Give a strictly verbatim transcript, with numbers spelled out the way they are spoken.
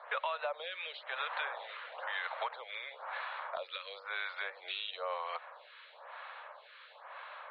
که آدمه مشکلات داریم توی خودمون از لحاظ ذهنی یا